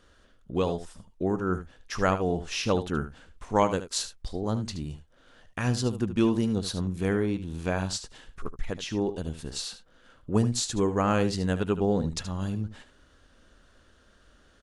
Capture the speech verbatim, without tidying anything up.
Wealth, order, travel, shelter, products, plenty, as of the building of some varied, vast, perpetual edifice, whence to arise inevitable in time,